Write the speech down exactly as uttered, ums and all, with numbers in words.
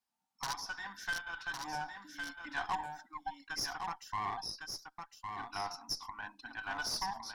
Außerdem förderte er die Wiederaufführung des Repertoires der Blasinstrumente der Renaissance